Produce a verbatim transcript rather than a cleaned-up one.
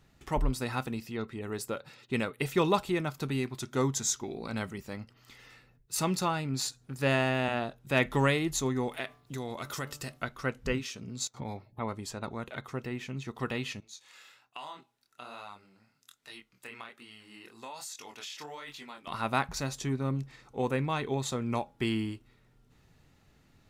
problems they have in Ethiopia is that, you know, if you're lucky enough to be able to go to school and everything, sometimes their their grades or your your accredita- accreditations, or however you say that word, accreditations, your gradations, aren't um, they they might be lost or destroyed. You might not have access to them, or they might also not be